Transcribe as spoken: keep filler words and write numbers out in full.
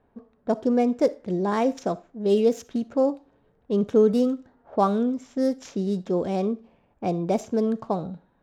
documented the lives of various people, including Huang Shiqi Joan and Desmond Kong.